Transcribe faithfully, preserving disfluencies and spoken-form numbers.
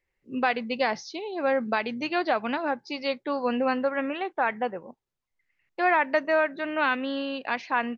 বাড়ির দিকে আসছি। এবার বাড়ির দিকেও যাব না, ভাবছি যে একটু বন্ধু বান্ধবরা মিলে একটু আড্ডা দেবো। এবার আড্ডা দেওয়ার জন্য আমি আর শান